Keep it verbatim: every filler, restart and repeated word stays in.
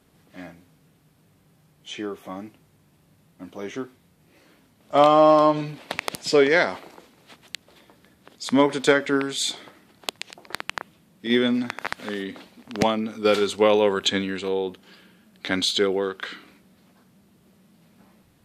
and sheer fun and pleasure. Um, so yeah, smoke detectors, even a one that is well over ten years old, can still work.